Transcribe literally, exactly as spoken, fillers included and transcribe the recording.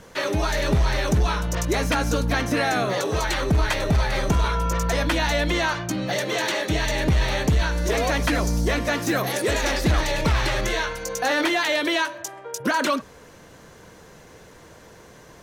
Yes, I so can't tell. I am here, I am here, I am here, I am here, I am here, I am here. Young can't tell, young can't tell, young can't tell. I am here, I am here, I am here. Brad don't.